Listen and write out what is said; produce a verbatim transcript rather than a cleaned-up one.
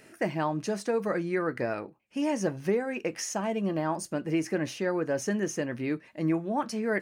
the helm just over a year ago. He has a very exciting announcement that he's going to share with us in this interview, and you'll want to hear it